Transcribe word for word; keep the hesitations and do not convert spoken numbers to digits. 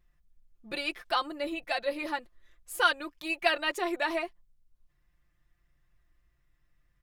Break ਕੰਮ ਨਹੀਂ ਕਰ ਰਹੇ ਹਨ। ਸਾਨੂੰ ਕੀ ਕਰਨਾ ਚਾਹੀਦਾ ਹੈ?